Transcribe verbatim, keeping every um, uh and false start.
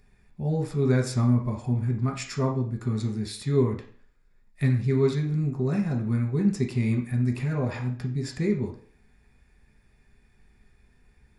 All through that summer, Pahom had much trouble because of the steward, and he was even glad when winter came and the cattle had to be stabled.